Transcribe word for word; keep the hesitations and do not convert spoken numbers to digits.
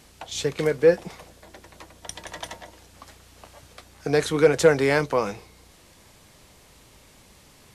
Shake him a bit. And next we're going to turn the amp on.